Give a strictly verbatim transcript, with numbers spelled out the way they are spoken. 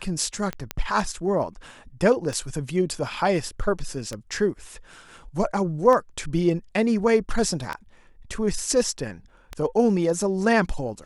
construct a past world, doubtless with a view to the highest purposes of truth. What a work to be in any way present at, to assist in, though only as a lamp holder.